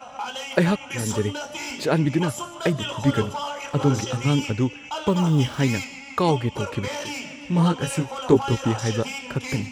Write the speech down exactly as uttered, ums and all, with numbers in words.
ꯑꯩꯍꯥꯛ ꯂꯥꯟꯖꯔꯦ꯫ ꯆꯥꯟꯕꯤꯗꯨꯅ ꯑꯩꯕꯨ ꯐꯨꯕꯤꯒꯅꯨ꯫ ꯑꯗꯣꯝꯒꯤ ꯑꯉꯥꯡ ꯑꯗꯨ ꯄꯪꯉꯤ ꯍꯥꯏꯅ ꯀꯥꯎꯒꯦ ꯇꯧꯈꯤꯕꯅꯤ꯫ ꯃꯍꯥꯛ ꯑꯁꯤ ꯇꯣꯞ-ꯇꯣꯞꯄꯤ ꯍꯥꯏꯕ ꯈꯛꯇꯅꯤ꯫